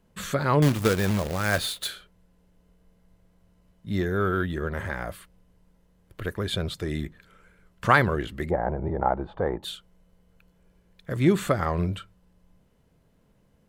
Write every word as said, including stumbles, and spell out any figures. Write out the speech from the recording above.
found that in the last year, year and a half, particularly since the primaries began in the United States, have you found